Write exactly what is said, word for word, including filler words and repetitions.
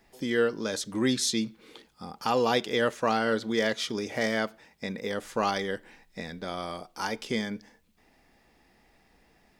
healthier, less greasy. Uh, I like air fryers. We actually have an air fryer, and uh, I can